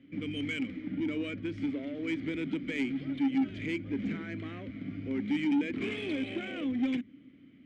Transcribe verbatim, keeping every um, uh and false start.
The momentum. You know what? This has always been a debate. Do you take the time out or do you let...